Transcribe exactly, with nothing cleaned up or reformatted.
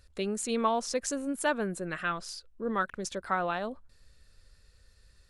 "Things seem all sixes and sevens in the house," remarked Mister Carlyle.